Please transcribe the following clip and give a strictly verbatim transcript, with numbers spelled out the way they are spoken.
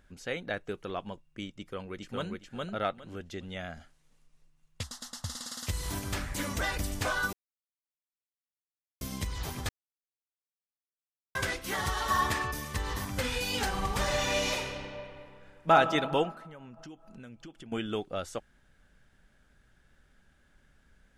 ផ្សេងដែលទើបត្រឡប់មកពីទីក្រុង Richmond រដ្ឋ Virginiaបាទជាដំបូងខ្ញុំជួបនឹងជួបជាមួយលោកសុក